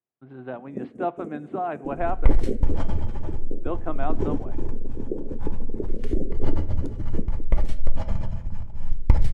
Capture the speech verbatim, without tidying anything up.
is that when you stuff them inside, what happens? They'll come out some way.